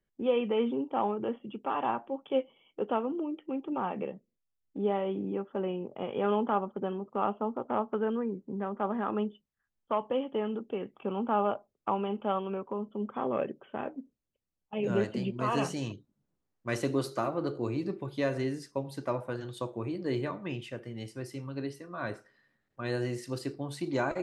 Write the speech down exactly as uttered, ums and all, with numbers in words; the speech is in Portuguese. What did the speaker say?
E aí, desde então, eu decidi parar porque eu tava muito, muito magra. E aí eu falei, é, eu não tava fazendo musculação, só tava fazendo isso. Então eu tava realmente só perdendo peso, porque eu não tava aumentando o meu consumo calórico, sabe? Aí eu Ah, decidi entendi. Mas parar. assim, mas você gostava da corrida? Porque às vezes, como você estava fazendo só corrida, e realmente a tendência vai ser emagrecer mais. Mas às vezes, se você conciliar